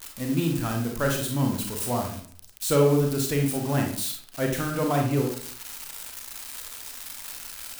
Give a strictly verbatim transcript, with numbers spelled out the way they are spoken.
and meantime the precious moments were flying. So, with a disdainful glance, I turned on my heel